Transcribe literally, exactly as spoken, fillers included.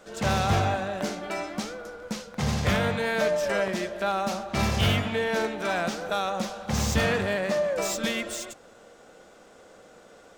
Penetrate the evening that the city sleeps.